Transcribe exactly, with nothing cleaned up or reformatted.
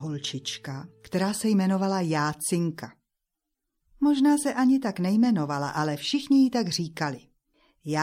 holčička, která se jmenovala Jácinka. Možná se ani tak nejmenovala, ale všichni jí tak říkali.